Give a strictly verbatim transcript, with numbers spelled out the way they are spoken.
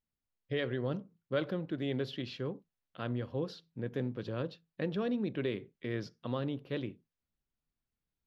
Hey everyone, welcome to the Industry Show. I'm your host, Nitin Bajaj, and joining me today is Amani Kelly.